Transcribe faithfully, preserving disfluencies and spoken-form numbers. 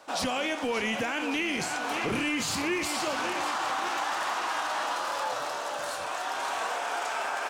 جای بریدن نیست، ریش ریش شده.